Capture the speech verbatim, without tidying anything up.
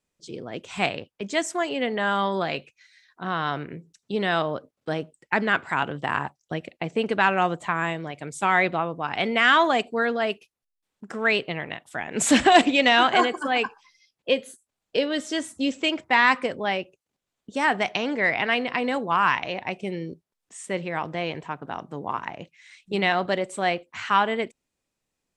like, hey, I just want you to know, like, um, you know, like, I'm not proud of that. Like, I think about it all the time. Like, I'm sorry, blah, blah, blah. And now like, we're like great internet friends, you know? And it's like, it's, it was just, you think back at like, yeah, the anger. And I, I know why. I can sit here all day and talk about the why, you know, but it's like, how did it